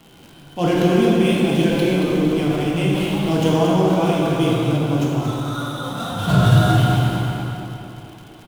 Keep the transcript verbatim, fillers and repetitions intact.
Auditorium में अजरती खुशियाँ मनाने नौजवानों का एक भी मजमा।